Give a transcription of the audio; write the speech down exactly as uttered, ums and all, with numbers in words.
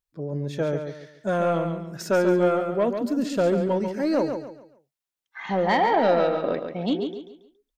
on the show. Um, so, uh, welcome to the show, Molly Hale. Hello, thank you.